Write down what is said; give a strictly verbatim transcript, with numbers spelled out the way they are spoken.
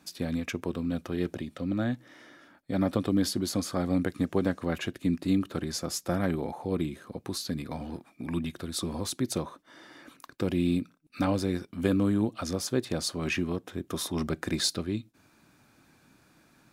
a niečo podobné, to je prítomné. Ja na tomto mieste by som sa aj veľmi pekne poďakovať všetkým tým, ktorí sa starajú o chorých, opustených, o ľudí, ktorí sú v hospicoch, ktorí naozaj venujú a zasvetia svoj život tejto službe Kristovi.